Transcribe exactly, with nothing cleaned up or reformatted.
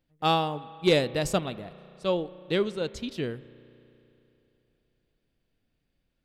Um, yeah, that's something like that. So there was a teacher